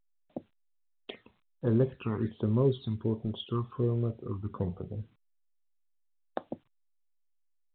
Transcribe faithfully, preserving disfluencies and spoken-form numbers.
Elektra is the most important store format of the company.